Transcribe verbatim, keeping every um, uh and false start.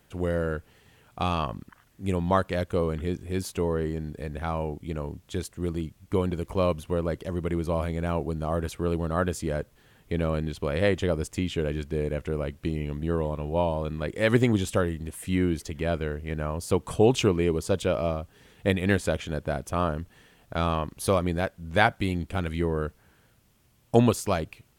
where, um, you know, Mark Echo and his, his story and, and how, you know, just really going to the clubs where like everybody was all hanging out when the artists really weren't artists yet, you know, and just be like, hey, check out this T-shirt I just did after like being a mural on a wall. And like everything was just starting to fuse together, you know. So culturally it was such a uh, an intersection at that time. Um, so, I mean, that that being kind of your almost like